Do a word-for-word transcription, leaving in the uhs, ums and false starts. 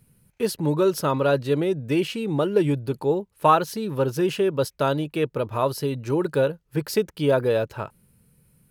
इस मुगल साम्राज्य में देशी मल्ल युद्ध को फ़ारसी वरज़ेश ए बस्तानी के प्रभाव से जोड़कर विकसित किया गया था।